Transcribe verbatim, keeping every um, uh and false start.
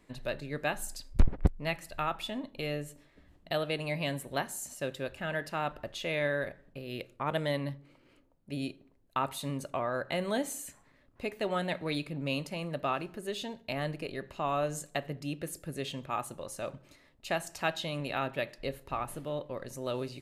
but do your best. Next option is elevating your hands less, so to a countertop, a chair, a ottoman. The options are endless. Pick the one that where you can maintain the body position and get your paws at the deepest position possible. So chest touching the object if possible, or as low as you